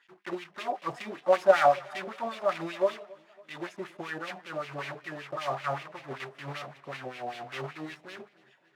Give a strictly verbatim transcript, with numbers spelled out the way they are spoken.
Y Wito, sí, o sea, sí fui con mis amigos, ellos sí fueron, pero yo me quedé trabajando porque yo fui una, como dos veces.